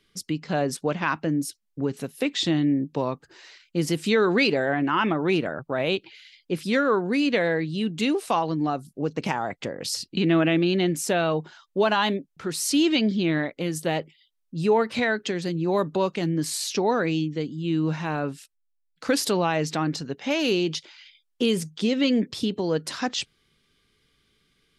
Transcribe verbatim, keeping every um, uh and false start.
because what happens with a fiction book is if you're a reader, and I'm a reader, right? If you're a reader, you do fall in love with the characters. You know what I mean? And so what I'm perceiving here is that your characters and your book and the story that you have crystallized onto the page is giving people a touch